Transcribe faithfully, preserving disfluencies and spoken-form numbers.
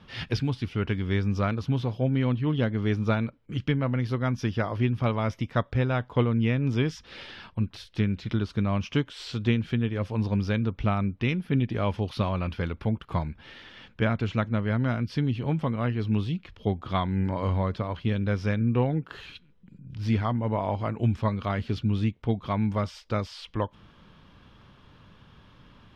Es muss die Flöte gewesen sein. Es muss auch Romeo und Julia gewesen sein. Ich bin mir aber nicht so ganz sicher. Auf jeden Fall war es die Capella Coloniensis. Und den Titel des genauen Stücks, den findet ihr auf unserem Sendeplan. Den findet ihr auf hochsauerlandwelle punkt com. Beate Schlackner, wir haben ja ein ziemlich umfangreiches Musikprogramm heute auch hier in der Sendung. Sie haben aber auch ein umfangreiches Musikprogramm, was das Blog